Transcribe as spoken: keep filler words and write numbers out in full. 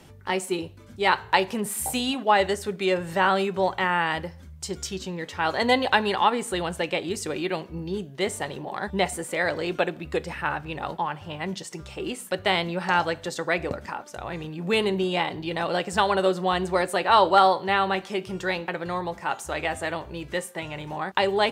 I see. Yeah, I can see why this would be a valuable add to teaching your child. And then, I mean, obviously once they get used to it, you don't need this anymore necessarily, but it'd be good to have, you know, on hand just in case. But then you have like just a regular cup. So, I mean, you win in the end, you know, like it's not one of those ones where it's like, oh, well, now my kid can drink out of a normal cup, so I guess I don't need this thing anymore. I like